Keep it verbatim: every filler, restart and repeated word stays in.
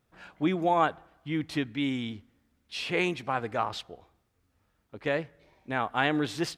We want you to be changed by the gospel. Okay? Now, I am resisting